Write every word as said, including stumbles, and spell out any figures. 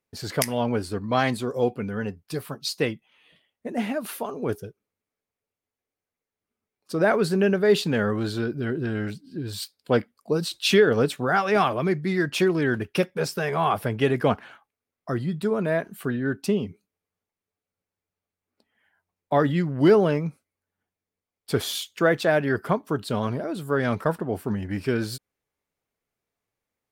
This is coming along with their minds are open. They're in a different state and they have fun with it. So that was an innovation there. It was, a, there, there's, it was like, let's cheer, let's rally on. Let me be your cheerleader to kick this thing off and get it going. Are you doing that for your team? Are you willing to stretch out of your comfort zone? That was very uncomfortable for me because